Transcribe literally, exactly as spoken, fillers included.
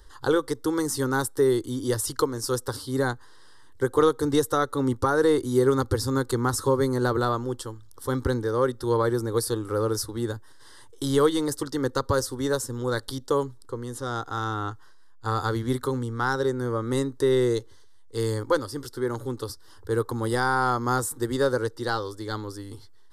Algo que tú mencionaste y, y así comenzó esta gira. Recuerdo que un día estaba con mi padre y era una persona que más joven, él hablaba mucho. Fue emprendedor y tuvo varios negocios alrededor de su vida. Y hoy en esta última etapa de su vida se muda a Quito, comienza a, a, a vivir con mi madre nuevamente. Eh, bueno, siempre estuvieron juntos, pero como ya más de vida de retirados, digamos. Y